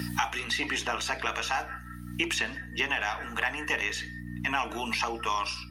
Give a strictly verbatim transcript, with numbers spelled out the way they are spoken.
A principis del segle passat, Ibsen generà un gran interès en alguns autors